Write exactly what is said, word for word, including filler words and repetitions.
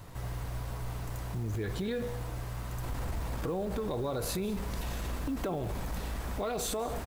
Vamos ver aqui. Pronto, agora sim. Então, olha só